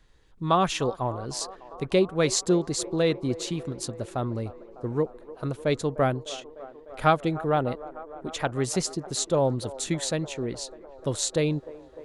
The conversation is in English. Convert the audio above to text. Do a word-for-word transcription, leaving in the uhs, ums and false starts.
Martial honours, the gateway still displayed the achievements of the family, the Rook and the Fatal Branch, carved in granite, which had resisted the storms of two centuries, though stained